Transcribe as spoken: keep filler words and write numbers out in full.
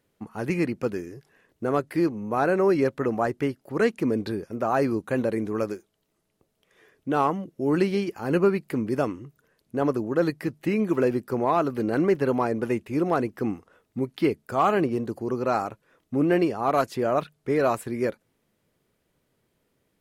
அதிகரிப்பது நமக்கு மனநோய் ஏற்படும் வாய்ப்பை குறைக்கும் என்று அந்த ஆய்வு கண்டறிந்துள்ளது. நாம் ஒளியை அனுபவிக்கும் விதம் நமது உடலுக்கு தீங்கு விளைவிக்குமா அல்லது நன்மை தருமா என்பதை தீர்மானிக்கும் முக்கிய காரணி என்று கூறுகிறார் முன்னணி ஆராய்ச்சியாளர் பேராசிரியர்